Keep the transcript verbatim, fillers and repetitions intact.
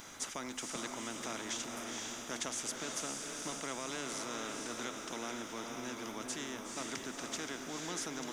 să fac niciun fel de comentarii și pe această speță. Mă prevalez de dreptul la nevinovăție, la drept de tăcere, urmând să